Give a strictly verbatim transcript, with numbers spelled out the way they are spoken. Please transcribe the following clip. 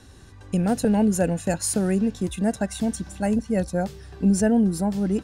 Et maintenant, nous allons faire Soarin', qui est une attraction type Flying Theater, où nous allons nous envoler